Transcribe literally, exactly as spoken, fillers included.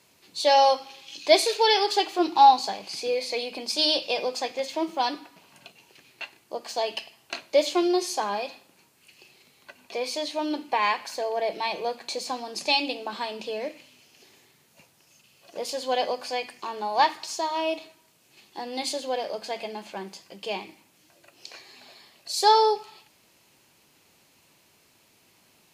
So this is what it looks like from all sides. See, so you can see it looks like this from front. Looks like this from the side. This is from the back, so what it might look to someone standing behind here. This is what it looks like on the left side. And this is what it looks like in the front again. So